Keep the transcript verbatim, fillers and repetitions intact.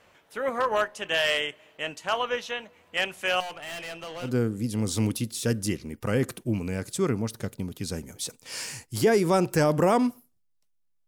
Through her work today in television, in film, and in the... Надо, видимо, замутить отдельный проект «Умные актеры», может, как-нибудь и займемся. Я Иван Теобрам.